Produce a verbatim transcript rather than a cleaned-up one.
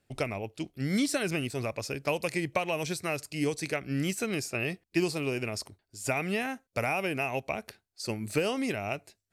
Kúka na loptu, nič sa nezmení v tom zápase. Tá lopta, keby padla do šestnástky, hocika, nič sa nestane, keď dostane do jedenásku. Za mňa práve naopak som veľmi rád,